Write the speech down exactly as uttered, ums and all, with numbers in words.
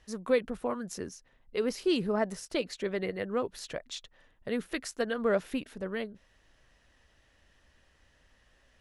of great performances. It was he who had the stakes driven in and ropes stretched, and who fixed the number of feet for the ring.